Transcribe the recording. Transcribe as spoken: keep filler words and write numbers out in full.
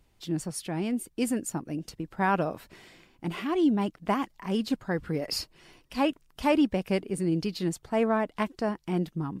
Indigenous Australians isn't something to be proud of. And how do you make that age appropriate? Kate, Katie Beckett is an Indigenous playwright, actor and mum.